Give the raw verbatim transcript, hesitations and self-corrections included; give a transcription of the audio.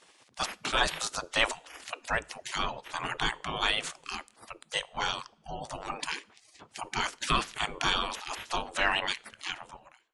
The place was the devil, for dreadful cold, and I don't believe I would get well all the winter. For both cough and bowels, I thought very much.